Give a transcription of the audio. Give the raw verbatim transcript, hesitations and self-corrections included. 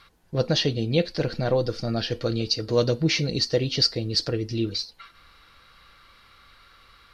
В отношении некоторых народов на нашей планете была допущена историческая несправедливость.